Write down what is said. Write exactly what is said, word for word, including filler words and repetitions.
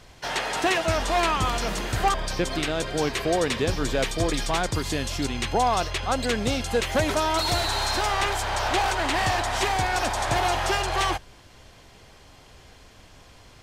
Taylor Braun. fifty-nine point four, and Denver's at forty-five percent shooting. Braun underneath to Trayvon. Turns, one hand jam, and a Denver